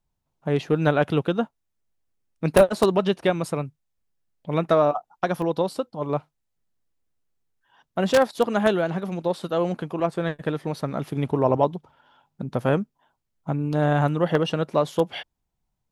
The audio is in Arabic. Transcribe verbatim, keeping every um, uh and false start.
هيشوي لنا الاكل وكده. انت اصلا البادجت كام مثلا؟ ولا انت حاجه في المتوسط ولا؟ انا شايف سخنه حلو يعني، حاجه في المتوسط قوي، ممكن كل واحد فينا يكلف له مثلا ألف جنيه كله على بعضه. انت فاهم. هن... هنروح يا باشا، نطلع الصبح.